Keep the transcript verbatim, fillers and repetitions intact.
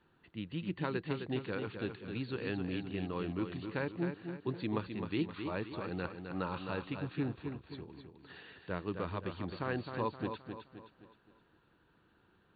Die digitale Technik eröffnet visuellen Medien neue Möglichkeiten und sie macht den Weg frei zu einer nachhaltigen Filmproduktion. Darüber habe ich im Science Talk mit